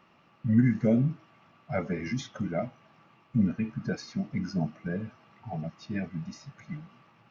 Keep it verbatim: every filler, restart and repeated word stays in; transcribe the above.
Muldoon avait jusque-là une réputation exemplaire en matière de discipline.